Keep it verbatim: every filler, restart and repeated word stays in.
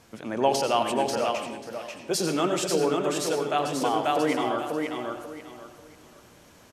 And they lost that option in production. This is an unrestored thirty-seven thousand mile three owner.